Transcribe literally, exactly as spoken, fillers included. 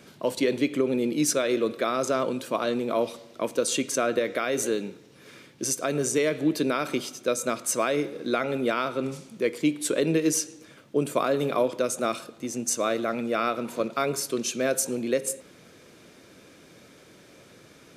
auf die Entwicklungen in Israel und Gaza und vor allen Dingen auch auf das Schicksal der Geiseln. Es ist eine sehr gute Nachricht, dass nach zwei langen Jahren der Krieg zu Ende ist und vor allen Dingen auch, dass nach diesen zwei langen Jahren von Angst und Schmerzen nun die letzten